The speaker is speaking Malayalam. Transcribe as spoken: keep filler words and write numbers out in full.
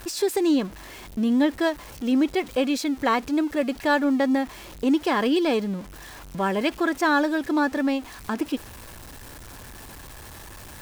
അവിശ്വസനീയം! നിങ്ങൾക്ക് limited edition platinum credit card ഉണ്ടെന്ന് എനിക്കറിയില്ലായിരുന്നു. വളരെ കുറച്ച് ആളുകൾക്ക് മാത്രമേ അത് കിട്ടൂ.